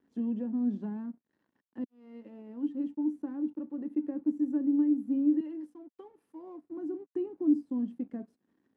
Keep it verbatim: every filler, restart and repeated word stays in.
tinham de arranjar é, os responsáveis para poder ficar com esses animaizinhos. Eles são tão fofos, mas eu não tenho condições de ficar